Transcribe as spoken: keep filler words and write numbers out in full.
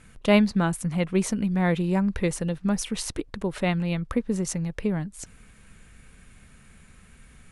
James Marston had recently married a young person of most respectable family and prepossessing appearance.